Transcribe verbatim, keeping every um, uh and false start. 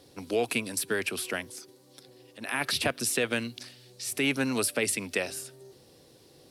and walking in spiritual strength. In Acts chapter seven, Stephen was facing death.